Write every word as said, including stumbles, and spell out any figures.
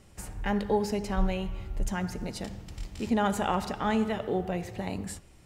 And also tell me the time signature. You can answer after either or both playings.